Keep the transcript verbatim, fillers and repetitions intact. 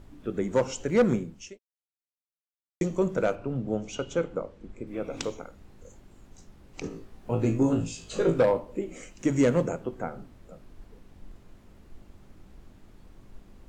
dei vostri amici, ho incontrato un buon sacerdote che vi ha dato tanto. Ho dei buoni sacerdoti che vi hanno dato tanto.